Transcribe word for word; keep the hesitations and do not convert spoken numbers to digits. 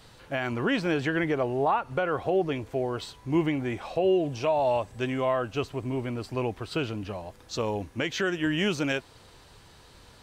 And the reason is you're going to get a lot better holding force moving the whole jaw than you are just with moving this little precision jaw. So make sure that you're using it